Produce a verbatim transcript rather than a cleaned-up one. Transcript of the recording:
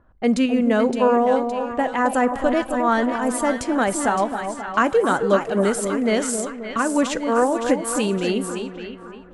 And do you know, Earl, that as I put it on, I said to myself, I do not look amiss in this. I wish Earl could see me.